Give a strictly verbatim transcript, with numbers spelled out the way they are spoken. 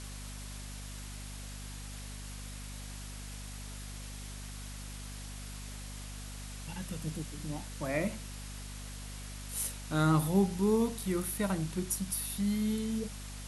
Attends, attends, attends. Ouais. Un robot qui a offert à une petite fille.